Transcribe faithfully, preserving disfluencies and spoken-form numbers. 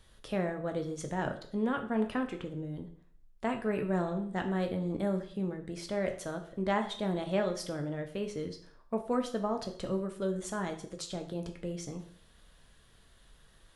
care what it is about, and not run counter to the moon. That great realm that might in an ill humour bestir itself and dash down a hailstorm in our faces, or force the Baltic to overflow the sides of its gigantic basin.